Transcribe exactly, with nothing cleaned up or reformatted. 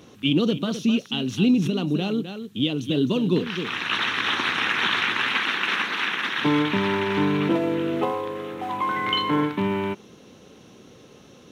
I no depassi els límits de la moral i els del bon gust.